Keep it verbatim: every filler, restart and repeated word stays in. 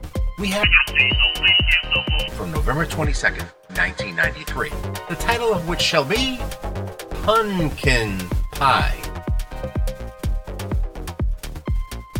We have from November twenty-second, nineteen ninety-three, the title of which shall be Pumpkin Pie.